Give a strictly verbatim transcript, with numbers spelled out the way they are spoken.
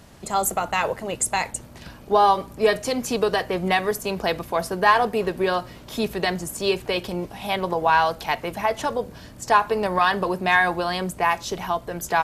Tell us about that. What can we expect? Well, you have Tim Tebow that they've never seen play before, so that'll be the real key for them to see if they can handle the Wildcat. They've had trouble stopping the run, but with Mario Williams, that should help them stop